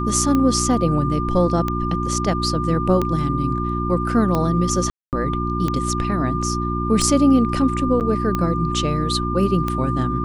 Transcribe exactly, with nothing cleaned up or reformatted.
The sun was setting when they pulled up at the steps of their boat landing, where Colonel and Missus Howard, Edith's parents, were sitting in comfortable wicker garden chairs waiting for them.